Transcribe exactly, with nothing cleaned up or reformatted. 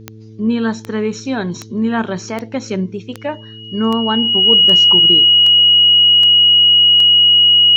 Ni les tradicions ni la recerca científica no ho han pogut descobrir.